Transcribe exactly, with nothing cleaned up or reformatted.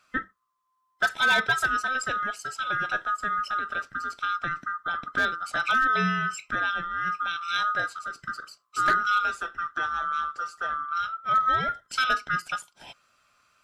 Los trigarpas iniciales hermosos se rellenan con muchas letras cosas características, o sea, árboles, planicies, variantes, esas cosas. Están llenas de cultivos de mar, ¿eh? Son las nuestras.